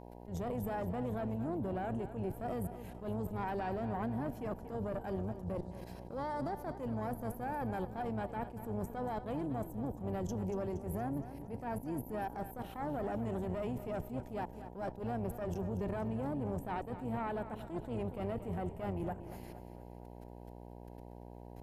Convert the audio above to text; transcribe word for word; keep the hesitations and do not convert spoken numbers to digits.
جائزة البالغة مليون دولار لكل فائز، والمزمع الإعلان عنها في أكتوبر المقبل. وأضافت المؤسسة أن القائمة تعكس مستوى غير مسبوق من الجهد والالتزام بتعزيز الصحة والأمن الغذائي في أفريقيا، وتلامس الجهود الرامية لمساعدتها على تحقيق إمكاناتها الكاملة.